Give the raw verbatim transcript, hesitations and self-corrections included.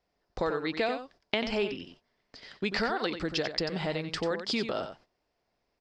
Puerto Rico, and Haiti. We currently project him heading toward Cuba.